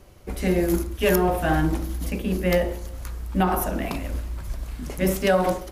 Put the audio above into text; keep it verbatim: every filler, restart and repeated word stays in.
to general fund to keep it not so negative. It's still